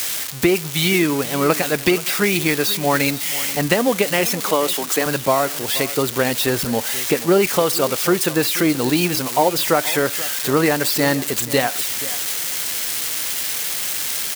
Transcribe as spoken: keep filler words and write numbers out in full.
big view, and we're looking at the big tree here this morning, and then we'll get nice and close. We'll examine the bark, we'll shake those branches, and we'll get really close to all the fruits of this tree and the leaves and all the structure to really understand its depth.